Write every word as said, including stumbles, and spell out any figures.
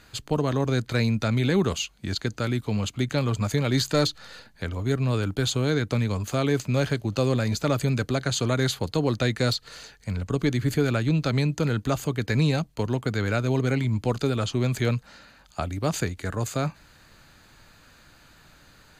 por valor de treinta mil euros. Y es que, tal y como explican los nacionalistas, el gobierno del P S O E de Toni González no ha ejecutado la instalación de placas solares fotovoltaicas en el propio edificio del ayuntamiento en el plazo que tenía, por lo que deberá devolver el importe de la subvención al IBACE y que roza